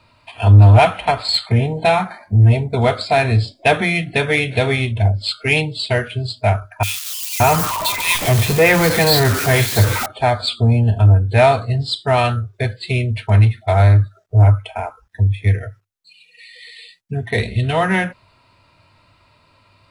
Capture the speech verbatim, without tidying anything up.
On the laptop screen dock, the name of the website is w w w dot screen surgeons dot com. And today we're going to replace the laptop screen on a Dell Inspiron fifteen twenty-five laptop computer. Okay, in order